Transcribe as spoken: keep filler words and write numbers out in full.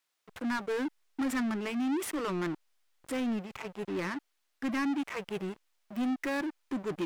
सावथुनाबो मोजां मोनलायनायनि सल'मोन, जायनि दिथागिरिया गोदान दिथागिरि दिनकर तुगुदीप।